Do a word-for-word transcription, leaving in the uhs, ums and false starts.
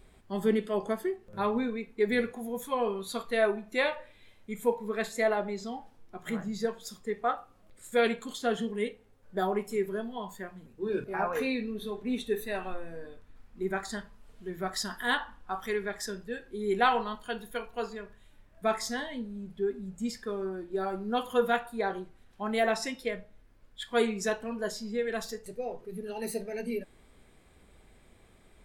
On venait pas au café? Ah oui, oui. Il y avait le couvre-feu, on sortait à huit heures. Il faut que vous restiez à la maison. Après ouais. dix heures, vous ne sortez pas. Il faut faire les courses la journée. Ben, on était vraiment enfermés. Oui. Et ah après, oui. ils nous obligent de faire euh, les vaccins. Le vaccin un, après le vaccin deux. Et là, on est en train de faire le troisième vaccin. Ils, de, ils disent qu'il y a une autre vague qui arrive. On est à la cinquième. Je crois qu'ils attendent la sixième et la septième. C'est pas que tu nous enlèves cette maladie. Là.